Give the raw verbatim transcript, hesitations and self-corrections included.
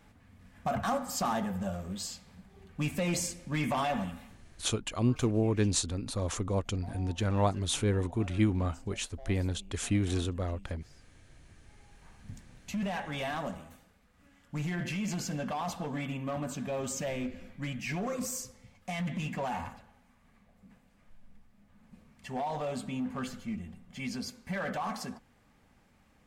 But outside of those, we face reviling. Such untoward incidents are forgotten in the general atmosphere of good humour which the pianist diffuses about him. To that reality, we hear Jesus in the gospel reading moments ago say, "Rejoice and be glad." To all those being persecuted, Jesus paradoxically